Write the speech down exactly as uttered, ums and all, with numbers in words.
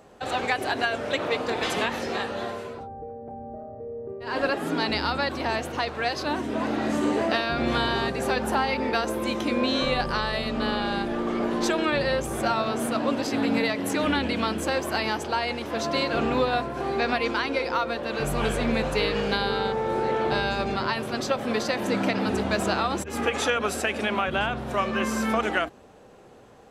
Aus einem ganz anderen Blickwinkel betrachten. Also das ist meine Arbeit, die heißt High Pressure. Ähm, die soll zeigen, dass die Chemie ein äh, Dschungel ist aus unterschiedlichen Reaktionen, die man selbst eigentlich als Laie nicht versteht und nur wenn man eben eingearbeitet ist oder sich mit den äh, ähm, einzelnen Stoffen beschäftigt, kennt man sich besser aus. This picture was taken in my lab from this photograph.